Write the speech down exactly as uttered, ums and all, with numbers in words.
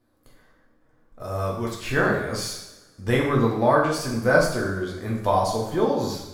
Uh, what's curious, they were the largest investors in fossil fuels